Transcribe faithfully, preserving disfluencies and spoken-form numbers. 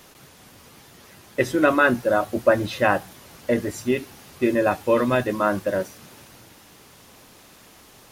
Es una mantra upanishad, es decir, tiene la forma de mantras.